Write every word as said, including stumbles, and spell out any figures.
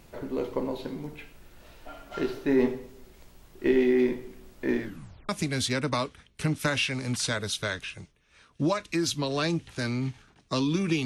Las conocen mucho. Este, eh, eh. Nothing as yet about confession and satisfaction. What is Melanchthon alluding